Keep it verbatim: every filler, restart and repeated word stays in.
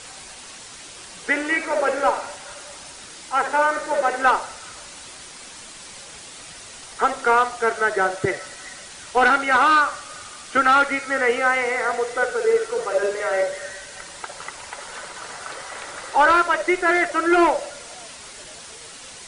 दिल्ली को बदला, आसाम को बदला। हम काम करना जानते हैं और हम यहां चुनाव जीतने नहीं आए हैं, हम उत्तर प्रदेश को बदलने आए हैं। और आप अच्छी तरह सुन लो,